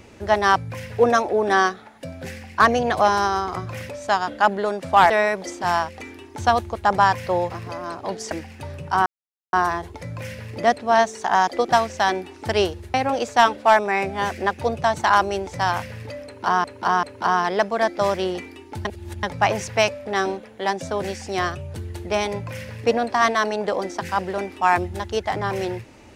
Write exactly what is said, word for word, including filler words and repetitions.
Ganap, unang-una, aming uh, sa Cablon Farm sa South Cotabato, uh, uh, uh, that was uh, two thousand three. Mayroong isang farmer na nagpunta sa amin sa uh, uh, uh, laboratory, nagpa-inspect ng lansones niya. Then, pinuntahan namin doon sa Cablon Farm, nakita namin